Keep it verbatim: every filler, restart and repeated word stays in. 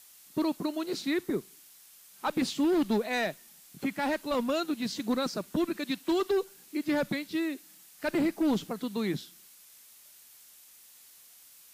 para o município. Absurdo é ficar reclamando de segurança pública, de tudo, e de repente, cadê recurso para tudo isso?